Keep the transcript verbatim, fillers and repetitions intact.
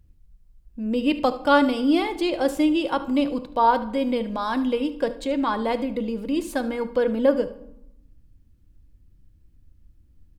मिगी पक्का नेईं ऐ जे असें गी अपने उत्पाद दे निर्माण लेई कच्चे मालै दी डलीवरी समें उप्पर मिलग।